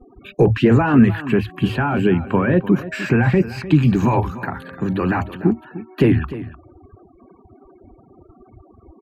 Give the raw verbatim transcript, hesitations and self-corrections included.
opiewanych przez pisarzy i poetów w szlacheckich dworkach, w dodatku tylu.